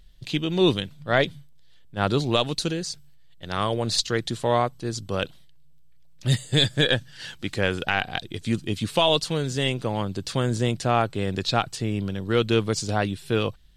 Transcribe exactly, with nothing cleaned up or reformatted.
keep it moving, right? Now, there's a level to this, and I don't want to stray too far off this, but because I, if you if you follow Twins Incorporated on the Twins Incorporated Talk and the Chalk Team and the Real Deal versus How You Feel,